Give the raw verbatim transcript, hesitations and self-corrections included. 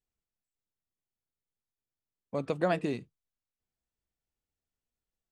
وانت في جامعة ايه؟